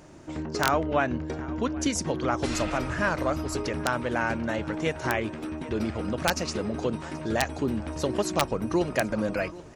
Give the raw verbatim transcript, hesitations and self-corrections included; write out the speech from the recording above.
เช้าวันพุธที่สิบหกตุลาคมสองพันห้าร้อยหกสิบเจ็ดตามเวลาในประเทศไทยโดยมีผมนพรัชชัยเฉลิมมงคลและคุณทรงพจน์ สุภาผลร่วมกันดำเนินราย